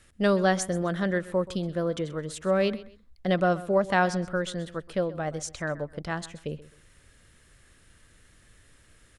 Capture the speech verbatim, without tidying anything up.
No less than one hundred fourteen villages were destroyed, and above four thousand persons were killed by this terrible catastrophe.